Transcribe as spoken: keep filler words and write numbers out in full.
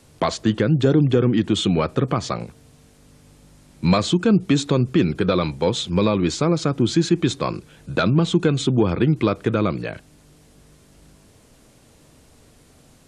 Pastikan jarum-jarum itu semua terpasang. Masukkan piston pin ke dalam bos melalui salah satu sisi piston dan masukkan sebuah ring plat ke dalamnya.